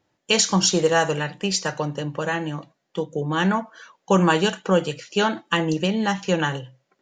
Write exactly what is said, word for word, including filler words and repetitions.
Es considerado el artista contemporáneo tucumano con mayor proyección a nivel nacional.